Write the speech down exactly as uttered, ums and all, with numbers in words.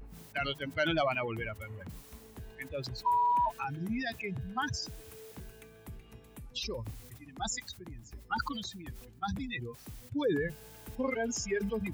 tarde o temprano la van a volver a perder. Entonces, a medida que es más mayor, que tiene más experiencia, más conocimiento, más dinero, puede correr ciertos